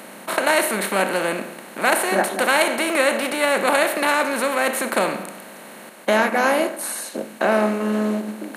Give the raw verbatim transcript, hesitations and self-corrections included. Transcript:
Leistungssportlerin. Was sind ja. drei Dinge, die dir geholfen haben, so weit zu kommen? Ehrgeiz, ähm,